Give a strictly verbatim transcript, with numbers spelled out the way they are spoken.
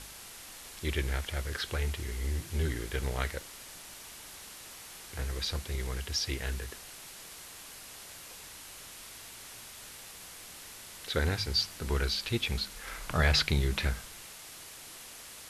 You didn't have to have it explained to you. You knew you didn't like it. And it was something you wanted to see ended. So in essence, the Buddha's teachings are asking you to